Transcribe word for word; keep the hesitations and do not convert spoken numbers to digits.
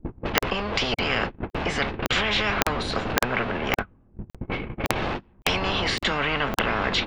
interior is a treasure house of memorabilia. Any historian of the Raj